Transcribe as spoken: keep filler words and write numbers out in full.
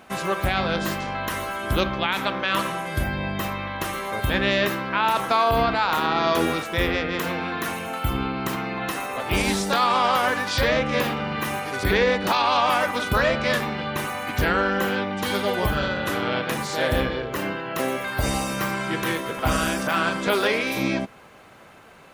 Were calloused, looked like a mountain. For a minute I thought I was dead. But he started shaking, his big heart was breaking. He turned to the woman and said, "You picked a fine time to leave.